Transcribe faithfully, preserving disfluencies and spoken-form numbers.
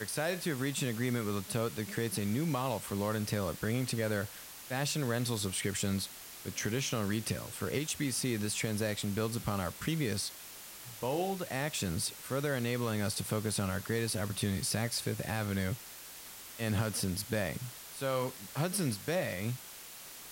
We're excited to have reached an agreement with Le Tote that creates a new model for Lord and Taylor, bringing together fashion rental subscriptions with traditional retail. For H B C, this transaction builds upon our previous bold actions, further enabling us to focus on our greatest opportunity, Saks Fifth Avenue and Hudson's Bay. So Hudson's Bay